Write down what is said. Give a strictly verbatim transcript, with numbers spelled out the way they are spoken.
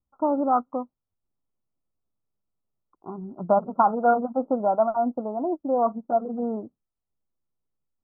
खाएगी रात को? अम, बैठे खाली रहोगे तो फिर ज्यादा माइंड चलेगा ना, इसलिए ऑफिस वाले भी